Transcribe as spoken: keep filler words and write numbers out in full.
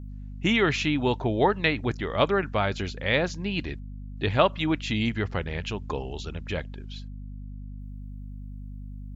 He or she will coordinate with your other advisors as needed to help you achieve your financial goals and objectives.